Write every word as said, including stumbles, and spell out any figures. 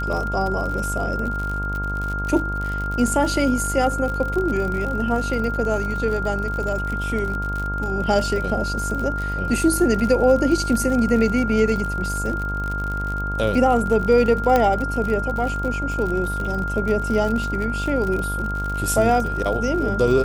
bulutlar, dağlar vesaire. Çok insan şey hissiyatına kapılmıyor mu? Yani her şey ne kadar yüce ve ben ne kadar küçüğüm bu her şey karşısında. Evet. Düşünsene bir de orada hiç kimsenin gidemediği bir yere gitmişsin. Evet. Biraz da böyle bayağı bir tabiata baş koşmuş oluyorsun. Yani tabiatı yenmiş gibi bir şey oluyorsun. Kesinlikle. Bayağı, ya o, değil mi? O dağı,